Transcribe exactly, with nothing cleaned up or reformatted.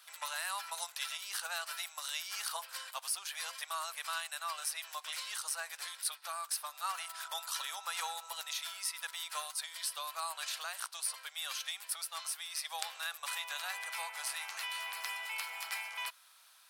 Immer ärmer und die Reichen werden immer reicher. Aber sonst wird im Allgemeinen alles immer gleicher. Sagen heutzutage fangen alle und chli rumjammern ist easy. Dabei geht's uns da gar nicht schlecht. Ausser bei mir stimmt's ausnahmsweise. Ich wohne nämlich in der Regenbogensiedlung.